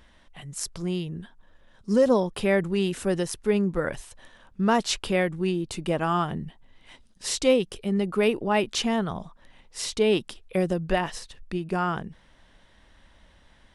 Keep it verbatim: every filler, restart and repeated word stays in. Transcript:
and spleen. Little cared we for the spring birth, much cared we to get on. Stake in the great white channel, stake ere the best be gone.